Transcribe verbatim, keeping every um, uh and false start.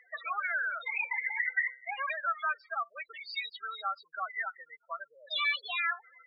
Scooter! Scooter's a messed up. Wait till you see this really awesome car. You're not going to make fun of it. Yeah, yeah.